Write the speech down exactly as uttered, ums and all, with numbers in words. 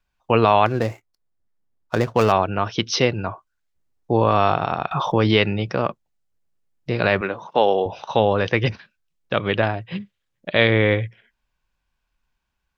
ครัวร้อนเลยเขาเรียกครัวร้อนเนาะคิทเช่นเนาะครัวครัวเย็นนี่ก็เรียกอะไรไปเลยโคโคอะไรสักอย่างจำไม่ได้เออ